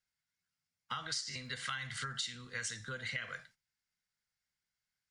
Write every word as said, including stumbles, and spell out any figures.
Augustine defined virtue as a good habit.